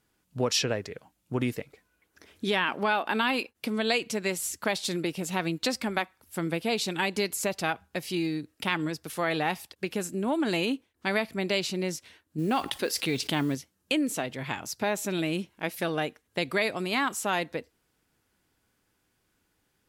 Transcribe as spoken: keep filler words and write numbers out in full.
What should I do? What do you think? Yeah, well, and I can relate to this question because having just come back from vacation, I did set up a few cameras before I left, because normally my recommendation is not to put security cameras inside your house. Personally, I feel like they're great on the outside, but